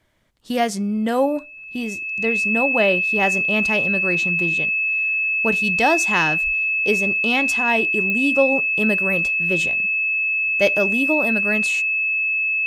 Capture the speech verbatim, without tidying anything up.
He has no, he's, there's no way he has an anti-immigration vision. What he does have is an anti-illegal immigrant vision. That illegal immigrants